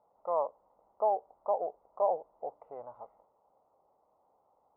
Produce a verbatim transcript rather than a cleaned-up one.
ก็ก็ก็ก็โอเคนะครับ